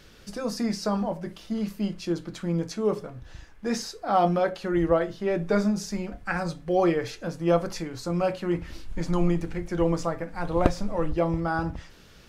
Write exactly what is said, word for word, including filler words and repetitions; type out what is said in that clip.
Still see some of the key features between the two of them. This uh, Mercury right here doesn't seem as boyish as the other two. So Mercury is normally depicted almost like an adolescent or a young man.